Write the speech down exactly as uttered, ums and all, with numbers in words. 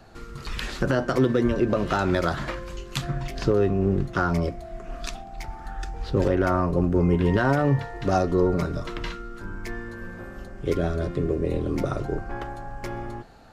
natatakloban yung ibang camera. So, yung pangit. So, kailangan kong bumili ng bagong ano. Kailangan natin bumili ng bago.